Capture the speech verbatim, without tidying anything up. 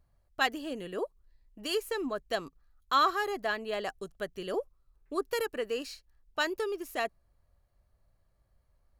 పదిహేనులో దేశం మొత్తం ఆహారధాన్యాల ఉత్పత్తిలో ఉత్తరప్రదేశ్ పంతొమ్మిది శాతం.